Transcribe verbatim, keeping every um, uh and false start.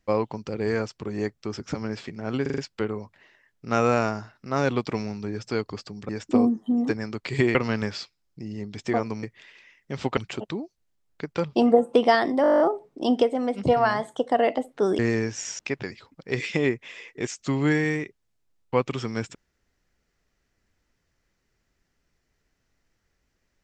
ocupado con tareas, proyectos, exámenes finales, pero nada, nada del otro mundo. Ya estoy acostumbrado, ya he estado Ujú. teniendo que enfocarme en eso y O- investigando. Me enfoca mucho. ¿Tú? ¿Qué tal? Investigando, ¿en qué semestre Ujú. vas? ¿Qué carrera estudias? Pues, ¿qué te digo? Eh, estuve cuatro semestres